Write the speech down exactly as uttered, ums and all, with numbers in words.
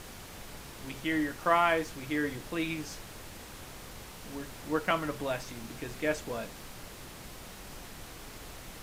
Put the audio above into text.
We hear your cries. We hear your pleas. We're, we're coming to bless you, because guess what?